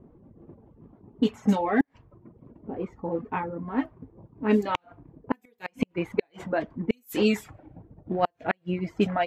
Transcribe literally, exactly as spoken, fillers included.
It's Knorr. Uh, it's called Aromat. I'm not advertising this, guys, but this is what I use in my